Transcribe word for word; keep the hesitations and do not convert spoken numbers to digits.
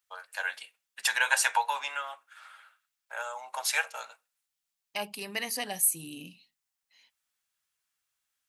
Karol G. De hecho, creo que hace poco vino a un concierto acá. Aquí en Venezuela sí.